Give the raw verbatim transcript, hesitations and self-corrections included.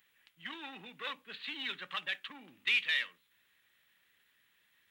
You who broke the seals upon that tomb. Details.